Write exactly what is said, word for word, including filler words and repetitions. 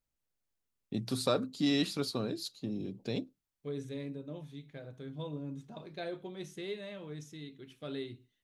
E tu sabe que extras são esses que tem? Pois é, ainda não vi, cara, tô enrolando. Tá, cara, eu comecei, né, o- esse que eu te falei.